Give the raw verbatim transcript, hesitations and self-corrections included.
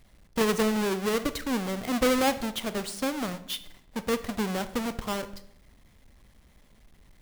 There was only a year between them, and they loved each other so much that they could do nothing apart.